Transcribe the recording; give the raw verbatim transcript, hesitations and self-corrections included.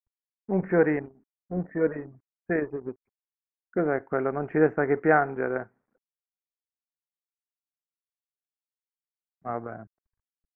Un fiorino, un fiorino. Sì, sì, sì. Cos'è quello? Non ci resta che piangere. Vabbè.